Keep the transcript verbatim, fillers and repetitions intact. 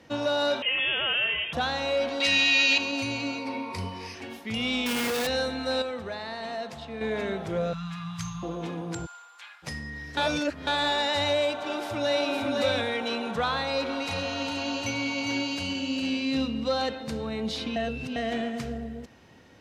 Love tightly, feeling the rapture grow. Like a flame burning brightly, but when she left,